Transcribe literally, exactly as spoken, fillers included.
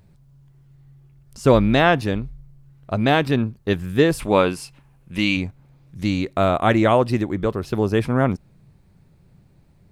So imagine, imagine if this was the, the uh, ideology that we built our civilization around.